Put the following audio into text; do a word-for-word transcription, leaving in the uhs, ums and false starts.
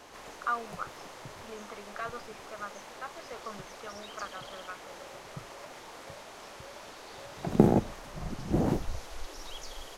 Aún más, el intrincado sistema de escape se convirtió en un fracaso delante de ellos.